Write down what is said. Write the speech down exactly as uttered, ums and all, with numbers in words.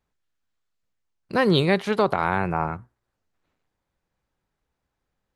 那你应该知道答案呐。